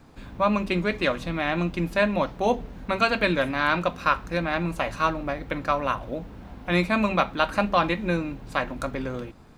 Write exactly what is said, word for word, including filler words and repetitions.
ว่ามึงกินก๋วยเตี๋ยวใช่ไหมมึงกินเส้นหมดปุ๊บมันก็จะเป็นเหลือน้ำกับผักใช่ไหมมึงใส่ข้าวลงไปเป็นเกาเหลาอันนี้แค่มึงแบบรัดขั้นตอนนิดนึงใส่ลงกันไปเลย